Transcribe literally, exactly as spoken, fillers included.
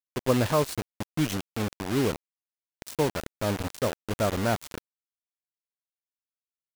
But when the house of confusion came to ruin, Soldat found himself without a master.